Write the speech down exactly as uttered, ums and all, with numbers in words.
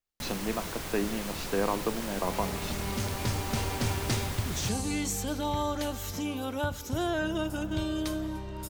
see on nimekate inimeste eraldumine erakonnas.